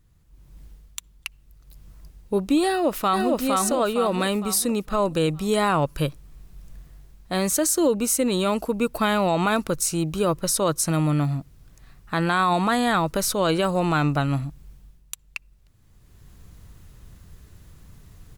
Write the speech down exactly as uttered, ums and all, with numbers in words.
Obiara wɔ fa ahodie sɛ ɔyɛ ɔman bi so nipa wɔ baabia a ɔpɛ. Ɛnsɛ sɛ obi si ne yɔnko bi kwan wɔ ɔman pɔtee bi a ɔpɛ sɛ ɔtena mu no ho, anaa ɔman a ɔpɛ sɛ ɔyɛ hɔ mamba no ho.